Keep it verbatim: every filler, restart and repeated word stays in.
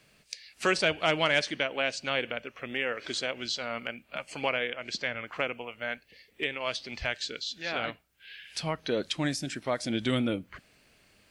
First, I, I want to ask you about last night, about the premiere, because that was, um, and uh, from what I understand, an incredible event in Austin, Texas. Yeah, so. I talked uh, twentieth Century Fox into doing the